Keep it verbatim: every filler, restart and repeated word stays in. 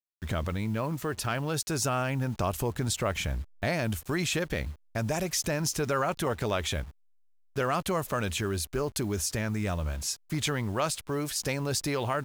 company known for timeless design and thoughtful construction and free shipping, and that extends to their outdoor collection. Their outdoor furniture is built to withstand the elements, featuring rust-proof stainless steel hardware